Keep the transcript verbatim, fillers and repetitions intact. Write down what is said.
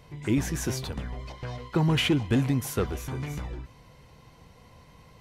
A C system, commercial building services.